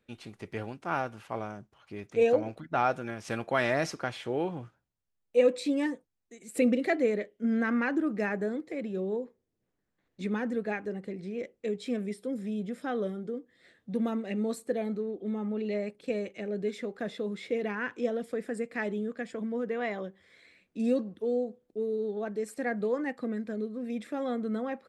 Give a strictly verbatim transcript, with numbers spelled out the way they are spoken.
E tinha que ter perguntado, falar, porque tem que tomar um Eu, cuidado, né? Você não conhece o cachorro? eu tinha, sem brincadeira, na madrugada anterior, de madrugada naquele dia, eu tinha visto um vídeo falando de uma, eh, mostrando uma mulher que eh, ela deixou o cachorro cheirar e ela foi fazer carinho e o cachorro mordeu ela. E o, o, o adestrador, né, comentando do vídeo, falando, não é